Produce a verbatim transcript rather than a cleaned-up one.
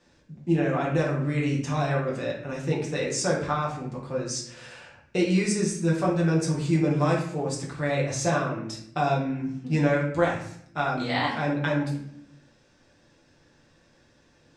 you know, I never really tire of it. And I think that it's so powerful because it uses the fundamental human life force to create a sound, um, you know, breath. Um, yeah. And, and